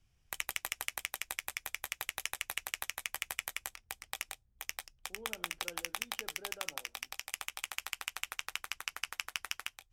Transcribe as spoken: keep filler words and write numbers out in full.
Una mitragliatrice Breda Mod.